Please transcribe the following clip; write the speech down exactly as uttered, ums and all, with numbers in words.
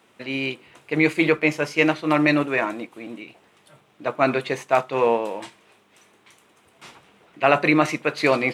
lì, che mio figlio pensa a Siena sono almeno due anni, quindi da quando c'è stato, dalla prima situazione